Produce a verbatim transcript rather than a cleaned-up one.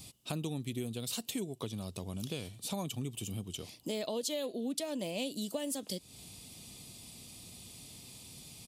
한동훈 비대위원장은 사퇴 요구까지 나왔다고 하는데 상황 정리부터 좀 해보죠. 네, 어제 오전에 이관섭 대